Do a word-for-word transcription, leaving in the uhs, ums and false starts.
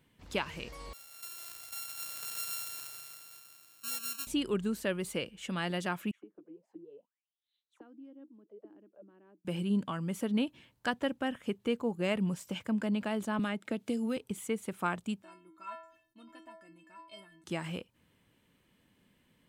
क्या है। सी उर्दू सर्विस है शुमाइला जाफरी। सऊदी अरब, मुत्तहिदा अरब अमारात, बहरीन और मिस्र ने कतर पर खित्ते को गैर मुस्तहकम करने का इल्ज़ाम आयद करते हुए इससे सिफारती ताल्लुकात मुनक़ता करने का ऐलान किया है।